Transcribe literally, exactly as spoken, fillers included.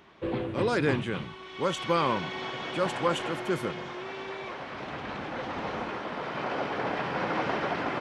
A light engine, westbound, just west of Tiffin.